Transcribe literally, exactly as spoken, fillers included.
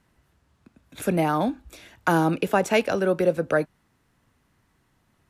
for now. Um, if I take a little bit of a break